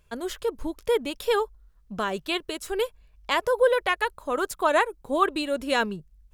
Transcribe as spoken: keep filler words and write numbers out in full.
মানুষকে ভুগতে দেখেও বাইকের পেছনে এতগুলো টাকা খরচ করার ঘোর বিরোধী আমি।